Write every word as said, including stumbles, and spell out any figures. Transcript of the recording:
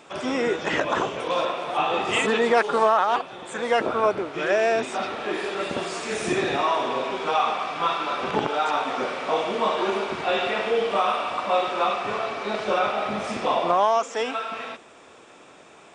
釣り学は釣り学はどうです。Nossa, hein?